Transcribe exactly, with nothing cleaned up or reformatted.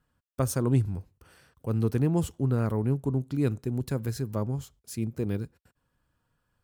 pasa lo mismo. Cuando tenemos una reunión con un cliente, muchas veces vamos sin tener